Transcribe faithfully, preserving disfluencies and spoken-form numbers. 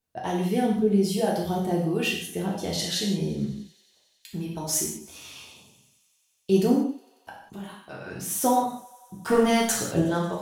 à lever un peu les yeux à droite, à gauche, et cetera, puis à chercher mes mes pensées. Et donc, voilà, euh, sans connaître l'importance